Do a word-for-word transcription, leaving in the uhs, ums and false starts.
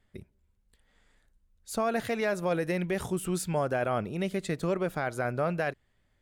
سوال خیلی از والدین به خصوص مادران اینه که چطور به فرزندان در